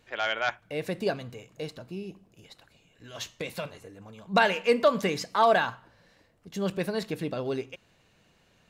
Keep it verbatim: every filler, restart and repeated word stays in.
Que la verdad. Efectivamente, esto aquí y esto aquí. Los pezones del demonio. Vale, entonces, ahora he hecho unos pezones que flipas, Willy.